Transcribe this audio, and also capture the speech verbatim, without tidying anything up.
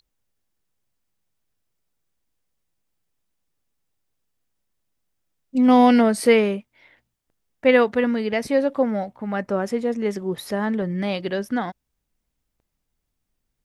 No, no sé. Pero, pero muy gracioso como, como a todas ellas les gustan los negros, ¿no?